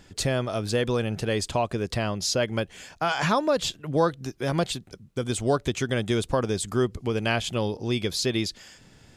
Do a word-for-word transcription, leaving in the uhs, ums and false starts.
Tim of Zebulon in today's Talk of the Town segment. Uh, how much work, how much of this work that you're going to do as part of this group with the National League of Cities